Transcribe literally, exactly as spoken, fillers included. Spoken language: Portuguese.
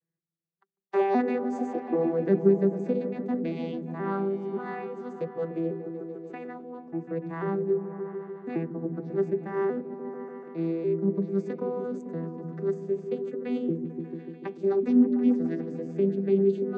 Você secou muita coisa, você inventa bem, tal, mas você pode sair na rua confortável, né? Com roupa que você tá, é, com roupa que você gosta, com roupa que você se sente bem. Aqui não tem muito isso, às vezes você se sente bem vestindo